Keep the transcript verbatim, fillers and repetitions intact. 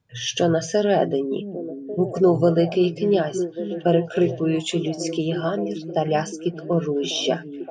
що на середині? Гукнув Великий князь, перекрикуючи людський гамір та ляскіт оружжя.